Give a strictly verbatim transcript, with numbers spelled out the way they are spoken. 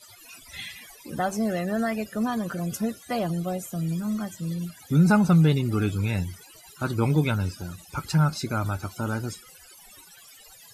나중에 외면하게끔 하는 그런 절대 양보할 수 없는 한 가지. 윤상 선배님 노래 중에 아주 명곡이 하나 있어요. 박창학 씨가 아마 작사를 하셨을